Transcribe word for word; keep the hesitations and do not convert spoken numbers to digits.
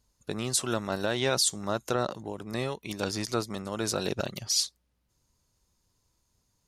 Península Malaya, Sumatra, Borneo y las islas menores aledañas.